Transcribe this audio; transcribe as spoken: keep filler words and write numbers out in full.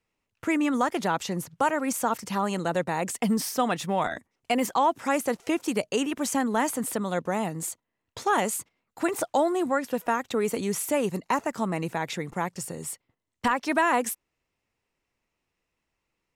premium luggage options, buttery soft Italian leather bags, and so much more. And is all priced at fifty to eighty percent less than similar brands. Plus, Quince only works with factories that use safe and ethical manufacturing practices. Pack your bags